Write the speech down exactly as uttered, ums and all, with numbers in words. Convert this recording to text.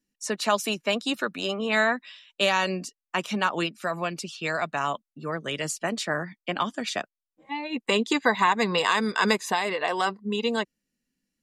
So Chelsea, thank you for being here. And I cannot wait for everyone to hear about your latest venture in authorship. Hey, thank you for having me. I'm I'm excited. I love meeting like